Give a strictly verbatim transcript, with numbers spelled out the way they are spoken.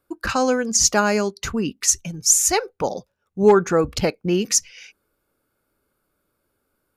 color and style tweaks and simple wardrobe techniques